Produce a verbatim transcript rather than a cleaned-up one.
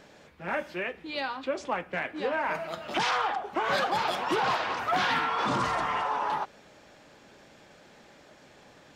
That's it? Yeah. Just like that. Yeah. yeah.